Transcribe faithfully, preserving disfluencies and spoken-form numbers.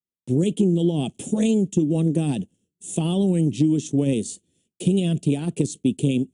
breaking the law, praying to one God, following Jewish ways. King Antiochus became